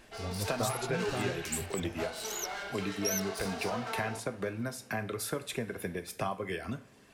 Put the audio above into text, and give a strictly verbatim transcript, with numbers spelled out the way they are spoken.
സ്ഥാനാർത്ഥിയായിരുന്നു Olivia. Olivia newton John cancer wellness and research കേന്ദ്രത്തിന്റെ സ്ഥാപകയാണ്.